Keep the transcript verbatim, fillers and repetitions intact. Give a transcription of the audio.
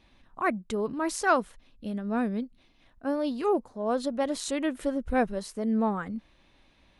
I'd do it myself in a moment, only your claws are better suited for the purpose than mine."